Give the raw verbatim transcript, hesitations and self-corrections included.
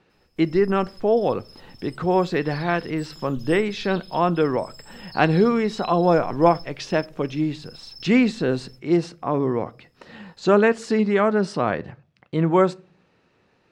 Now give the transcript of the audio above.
It did not fall because it had its foundation on the rock. And who is our rock except for Jesus? Jesus is our rock. So let's see the other side. In verse